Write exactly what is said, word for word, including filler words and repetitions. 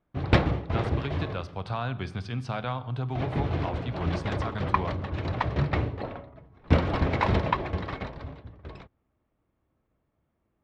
Das berichtet das Portal Business Insider unter Berufung auf die Bundesnetzagentur.